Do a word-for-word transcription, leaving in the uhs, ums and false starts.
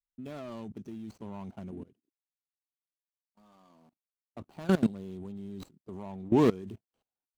No, but they use the wrong kind of wood. Uh, apparently, when you use the wrong wood,